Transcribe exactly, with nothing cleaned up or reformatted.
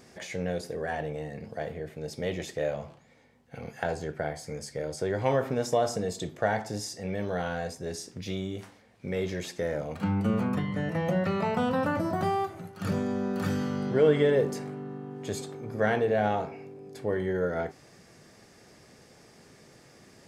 extra notes that we're adding in right here from this major scale um, as you're practicing the scale. So your homework from this lesson is to practice and memorize this G major scale. Really get it, just grind it out to where you're uh,